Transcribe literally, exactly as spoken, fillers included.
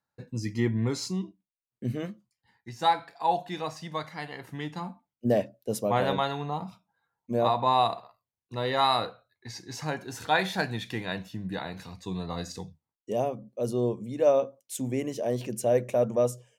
hätten sie geben müssen. Mhm. Ich sag auch, Guirassy war kein Elfmeter. Nee, das war meiner geil. Meinung nach. Ja. Aber, naja, es ist halt, es reicht halt nicht gegen ein Team wie Eintracht, so eine Leistung. Ja, also wieder zu wenig eigentlich gezeigt. Klar, du warst